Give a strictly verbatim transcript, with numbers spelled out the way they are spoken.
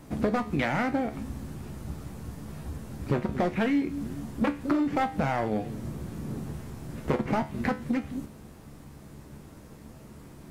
cái bát nhã đó là chúng ta thấy bất cứ pháp nào thuộc pháp thấp nhất